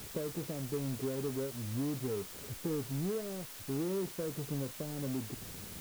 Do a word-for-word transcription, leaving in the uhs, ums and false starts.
focus on being great at what you do. So if you are really focusing the sound and we